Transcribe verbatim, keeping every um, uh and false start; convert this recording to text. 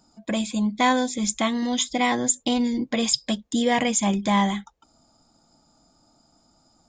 presentados están mostrados en perspectiva resaltada.